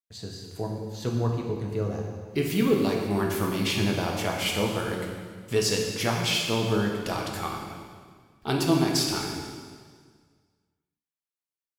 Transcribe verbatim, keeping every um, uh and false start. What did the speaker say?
So, so more people can feel that. If you would like more information about Josh Stolberg, visit josh stolberg dot com. Until next time.